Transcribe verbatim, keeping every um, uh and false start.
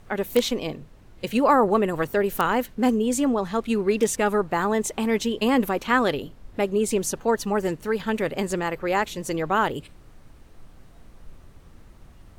are deficient in. If you are a woman over thirty-five, magnesium will help you rediscover balance, energy, and vitality. Magnesium supports more than three hundred enzymatic reactions in your body